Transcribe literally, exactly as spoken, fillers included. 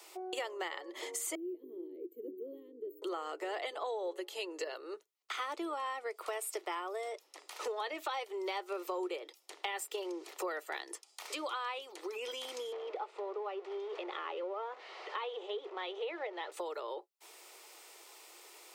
Young man, say hi to the blandest lager in all the kingdom. How do I request a ballot? What if I've never voted? Asking for a friend. Do I really need a photo I D in Iowa? I hate my hair in that photo.